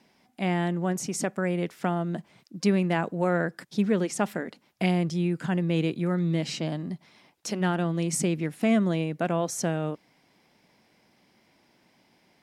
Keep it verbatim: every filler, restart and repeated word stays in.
And once he separated from doing that work, he really suffered. And you kind of made it your mission to not only save your family, but also